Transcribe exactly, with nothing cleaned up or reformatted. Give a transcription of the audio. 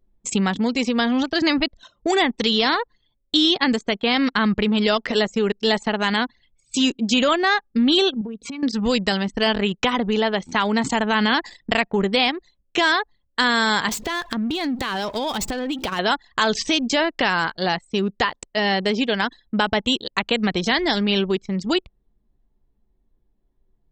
moltíssimes, moltíssimes. Nosaltres n'hem fet una tria i en destaquem en primer lloc la, la sardana Girona mil vuit-cents vuit del mestre Ricard Viladasau, una sardana, recordem, que eh, està ambientada o està dedicada al setge que la ciutat eh, de Girona va patir aquest mateix any, el mil vuit-cents vuit,